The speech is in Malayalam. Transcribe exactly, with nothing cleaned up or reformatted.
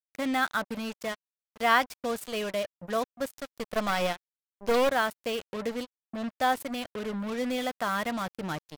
ഖന്ന അഭിനയിച്ച രാജ് ഖോസ്ലയുടെ ബ്ലോക്ക്ബസ്റ്റർ ചിത്രമായ ദോ റാസ്തേ ഒടുവിൽ മുംതാസിനെ ഒരു മുഴുനീള താരമാക്കി മാറ്റി.